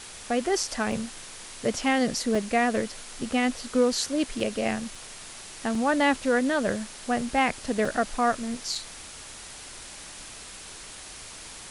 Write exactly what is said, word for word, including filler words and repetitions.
By this time, the tenants who had gathered began to grow sleepy again, and one after another went back to their apartments.